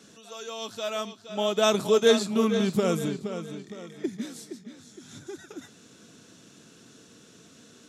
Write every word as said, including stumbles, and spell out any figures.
روزای آخرم مادر خودش نون میپزه.